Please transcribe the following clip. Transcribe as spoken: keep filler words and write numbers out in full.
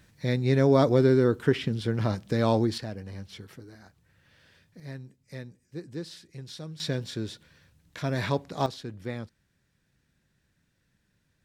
And you know what? Whether they were Christians or not, they always had an answer for that. And and th- this, in some senses, kind of helped us advance.